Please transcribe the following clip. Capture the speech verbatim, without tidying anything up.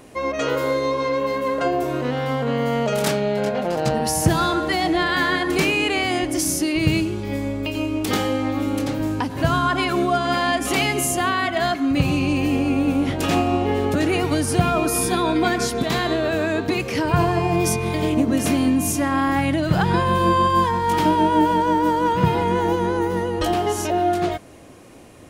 Inside of us.